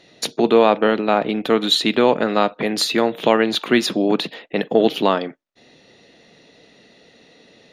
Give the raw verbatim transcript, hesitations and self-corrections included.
pudo haberla introducido en la pensión Florence Griswold en Old Lyme.